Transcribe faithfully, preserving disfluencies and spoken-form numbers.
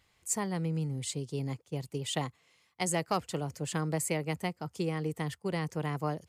szellemi minőségének kérdése. Ezzel kapcsolatosan beszélgetek a kiállítás kurátorával,